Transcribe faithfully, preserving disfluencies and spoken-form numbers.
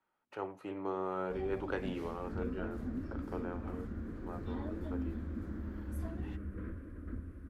C'è un film rieducativo, una cosa del genere. Certo, lei è una educativo.